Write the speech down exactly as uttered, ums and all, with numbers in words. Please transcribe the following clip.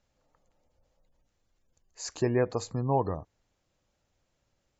скелет осьминога